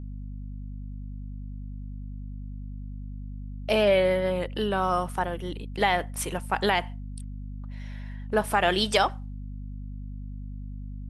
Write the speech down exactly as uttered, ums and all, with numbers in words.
Eh, los faroli- la- sí, los, fa- la- los farolillos